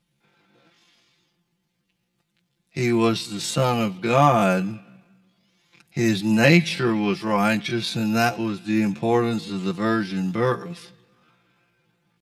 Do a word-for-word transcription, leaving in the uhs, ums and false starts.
He was the Son of God. His nature was righteous, and that was the importance of the virgin birth.